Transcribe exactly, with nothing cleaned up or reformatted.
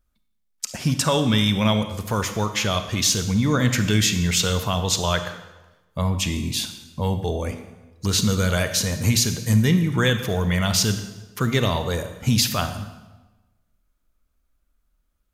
he told me when I went to the first workshop, he said, when you were introducing yourself, I was like, oh, geez, oh, boy, listen to that accent. And he said, and then you read for me. And I said, forget all that. He's fine.